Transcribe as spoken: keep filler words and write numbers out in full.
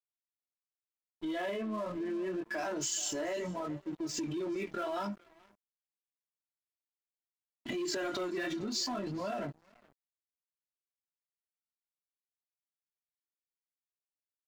E aí, mano, beleza? Cara, sério, mano, tu conseguiu ir pra lá? Isso era a tua viagem dos sonhos, não era?